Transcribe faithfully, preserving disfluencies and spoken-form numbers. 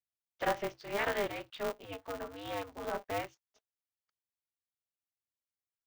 Tras estudiar Derecho y Economía en Budapest.